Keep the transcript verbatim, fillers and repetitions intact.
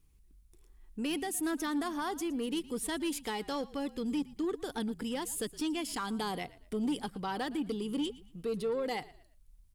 में दस्सना चांह्दा हा जे मेरी कुसै बी शिकायता उप्पर तुं'दी तुर्त अनुक्रिया सच्चें गै शानदार ऐ। तुं'दी अखबारा दी डलीवरी बेजोड़ ऐ।